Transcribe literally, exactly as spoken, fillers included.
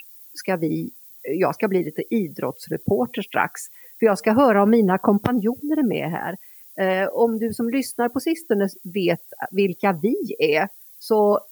ska vi, jag ska bli lite idrottsreporter strax. För jag ska höra om mina kompanjoner är med här. Eh, om du som lyssnar på sistone vet vilka vi är, så